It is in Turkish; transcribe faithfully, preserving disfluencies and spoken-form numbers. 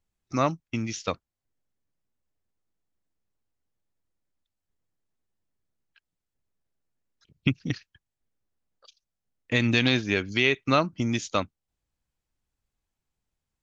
Vietnam, Hindistan. Endonezya, Vietnam, Hindistan.